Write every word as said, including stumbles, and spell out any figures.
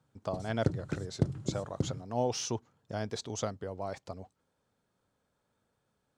Tämä on energiakriisin seurauksena noussut ja entistä useampi on vaihtanut